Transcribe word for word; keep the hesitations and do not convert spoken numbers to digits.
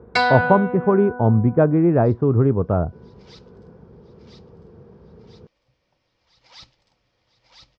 অসম কেশৰী অম্বিকাগিৰি ৰায়চৌধুৰী বঁটা।